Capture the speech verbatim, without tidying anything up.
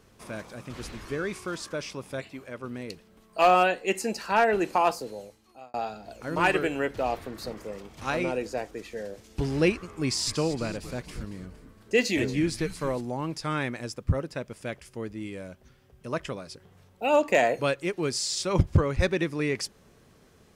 effect, I think, was the very first special effect you ever made. Uh, it's entirely possible. Uh, might have been ripped off from something. I'm I not exactly sure. Blatantly stole that effect from you. Did you? And used it for a long time as the prototype effect for the uh, electrolyzer. Oh, okay. But it was so prohibitively expensive.